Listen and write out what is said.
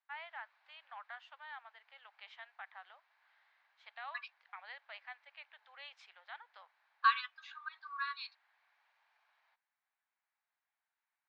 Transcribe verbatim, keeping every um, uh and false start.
প্রায় রাত্রি নটার সময় আমাদেরকে লোকেশন পাঠালো। সেটাও মানে আমাদের এখান থেকে একটু দূরেই ছিল, জানো তো। আর এত সময় তোমরা